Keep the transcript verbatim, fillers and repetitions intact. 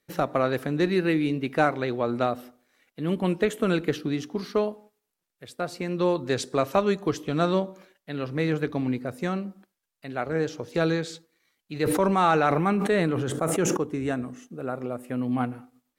para defender y reivindicar la igualdad, en un contexto en el que su discurso está siendo desplazado y cuestionado en los medios de comunicación, en las redes sociales y de forma alarmante en los espacios cotidianos de la relación humana.